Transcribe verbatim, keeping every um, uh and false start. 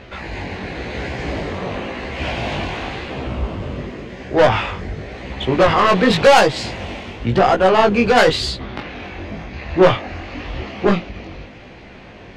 Wah, sudah habis guys. Tidak ada lagi guys. Wah, wah,